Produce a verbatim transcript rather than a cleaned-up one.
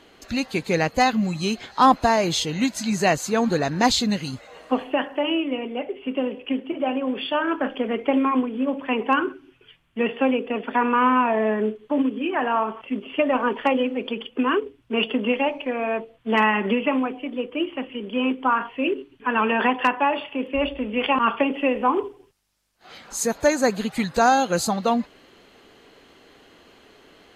explique que la terre mouillée empêche l'utilisation de la machinerie. Pour certains, c'était la difficulté d'aller au champ parce qu'il y avait tellement mouillé au printemps. Le sol était vraiment euh, pas mouillé, alors c'est difficile de rentrer avec l'équipement. Mais je te dirais que la deuxième moitié de l'été, ça s'est bien passé. Alors le rattrapage s'est fait, je te dirais, en fin de saison. Certains agriculteurs sont donc